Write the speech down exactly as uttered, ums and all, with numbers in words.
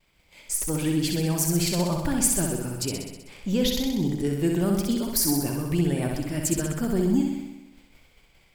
Stworzyliśmy ją z myślą o Państwa wygodzie. Jeszcze nigdy wygląd i obsługa mobilnej aplikacji bankowej nie